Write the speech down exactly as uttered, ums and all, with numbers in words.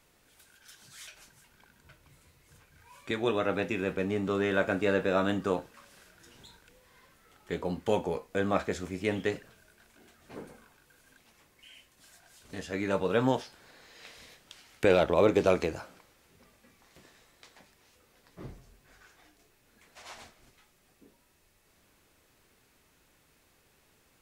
Que vuelvo a repetir, dependiendo de la cantidad de pegamento, que con poco es más que suficiente, enseguida podremos pegarlo, a ver qué tal queda.